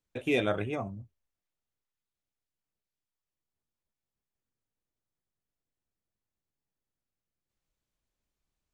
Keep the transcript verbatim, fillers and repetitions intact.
aquí de la región, ¿no?